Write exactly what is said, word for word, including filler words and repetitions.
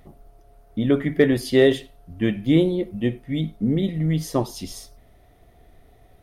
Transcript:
Il occupait le siège de Digne depuis mille huit cent six.